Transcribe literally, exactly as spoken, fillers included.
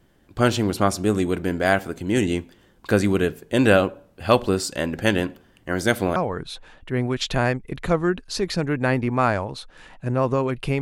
punishing responsibility would have been bad for the community because he would have ended up helpless and dependent and resentful. Hours, during which time it covered six hundred ninety miles, and although it came